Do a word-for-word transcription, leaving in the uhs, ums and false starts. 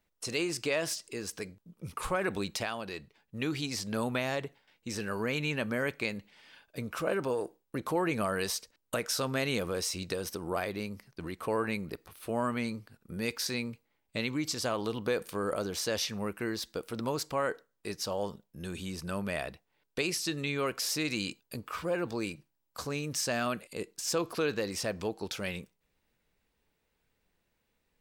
Today's guest is the incredibly talented Nuhi's Nomad. He's an Iranian-American, incredible recording artist. Like so many of us, he does the writing, the recording, the performing, mixing, and he reaches out a little bit for other session workers, but for the most part, it's all Nuhi's Nomad. Based in New York City, incredibly clean sound. It's so clear that he's had vocal training.